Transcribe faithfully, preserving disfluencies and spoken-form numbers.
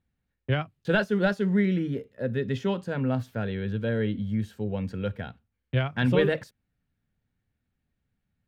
Yeah. So that's a that's a really uh, the, the short-term lust value is a very useful one to look at. Yeah. And so with X